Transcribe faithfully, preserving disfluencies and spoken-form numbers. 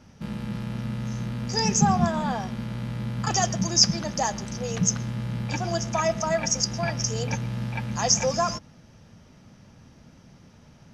Prince-sama! I got the blue screen of death, which means even with five viruses quarantined, I still got